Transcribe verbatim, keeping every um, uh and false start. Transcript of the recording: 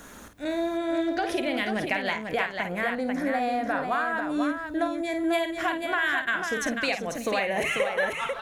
อืมก็คิดอย่างนั้นเหมือนกันแหละอยากแต่งงานริมทะเลแบบว่ามีลมเย็นๆพัดมาอ่ะชุดฉันเปียกหมดซวยเลย